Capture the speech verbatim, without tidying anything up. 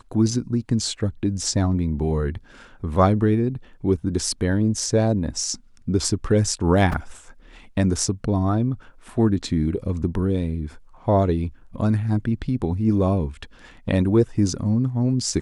exquisitely constructed sounding board vibrated with the despairing sadness, the suppressed wrath, and the sublime fortitude of the brave, haughty, unhappy people he loved, and with his own homesickness